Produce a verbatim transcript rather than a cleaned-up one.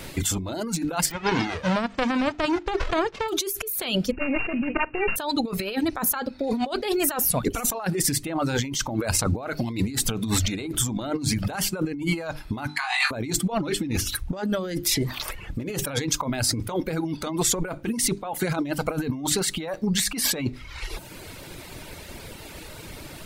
Direitos Humanos e da Cidadania. O nosso ferramenta é importante é o Disque cem, que tem recebido a atenção do governo e passado por modernizações. E para falar desses temas, a gente conversa agora com a ministra dos Direitos Humanos e da Cidadania, Macaé Evaristo. Boa noite, ministra. Boa noite. Ministra, a gente começa então perguntando sobre a principal ferramenta para denúncias, que é o Disque cem.